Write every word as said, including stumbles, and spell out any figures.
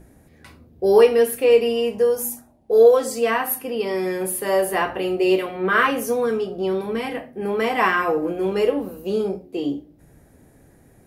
Oi, meus queridos! Hoje as crianças aprenderam mais um amiguinho numer- numeral, o número vinte.